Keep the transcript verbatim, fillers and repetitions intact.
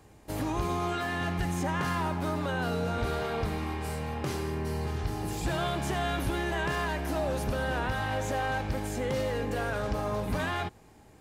Sometimes when I close my eyes, I pretend I'm alright.